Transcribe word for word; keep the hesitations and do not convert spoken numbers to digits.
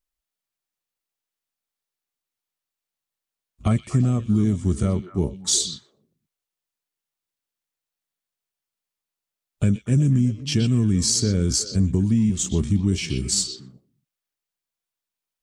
I cannot live without books. An enemy generally says and believes what he wishes.